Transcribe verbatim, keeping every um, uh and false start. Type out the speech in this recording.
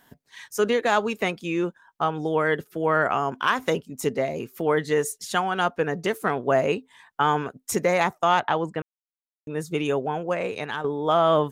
So, dear God, we thank you, um, Lord, for, um, I thank you today for just showing up in a different way. Um, today, I thought I was going to do this video one way, and I love